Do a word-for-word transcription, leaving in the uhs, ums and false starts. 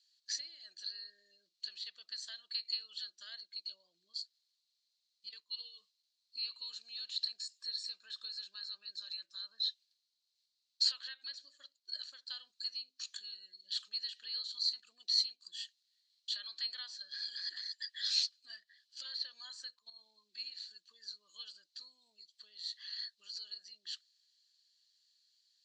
Sim, entre. Estamos sempre a pensar no que é que é o jantar e o que é que é o almoço. E eu com, e eu com os miúdos tenho que ter sempre as coisas mais ou menos orientadas. Só que já começo-me a fartar um bocadinho, porque as comidas para eles são sempre muito simples. Já não tem graça. Faz a massa com bife, depois o arroz de atum e depois os douradinhos